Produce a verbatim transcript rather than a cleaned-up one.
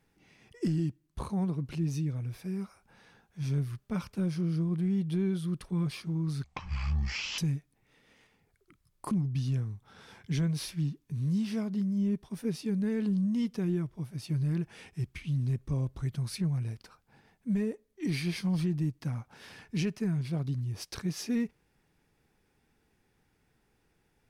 et prendre plaisir à le faire, je vous partage aujourd'hui deux ou trois choses que je sais combien je ne suis ni jardinier professionnel, ni tailleur professionnel, et puis n'ai pas prétention à l'être. Mais j'ai changé d'état. J'étais un jardinier stressé,